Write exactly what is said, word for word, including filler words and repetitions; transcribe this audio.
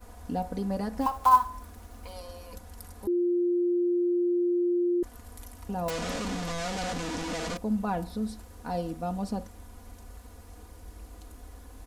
La primera etapa, eh, la hora de la con balsos, ahí vamos a